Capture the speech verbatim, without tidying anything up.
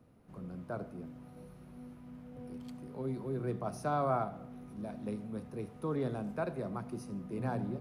con la Antártida. Este, hoy, hoy repasaba la, la, nuestra historia en la Antártida, más que centenaria,